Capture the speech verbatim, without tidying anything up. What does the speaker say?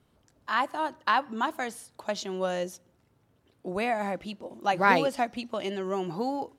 I thought, I, my first question was, where are her people? Like, right. who is her people in the room? Who